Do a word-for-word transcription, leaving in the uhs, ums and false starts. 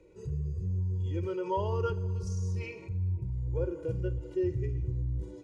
Io me ne moro così guardando a te.